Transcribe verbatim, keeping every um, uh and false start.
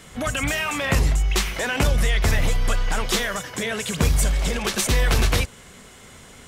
Word to mailman, and I know they're gonna hate, but I don't care. I barely can wait to hit him with the snare and the bass.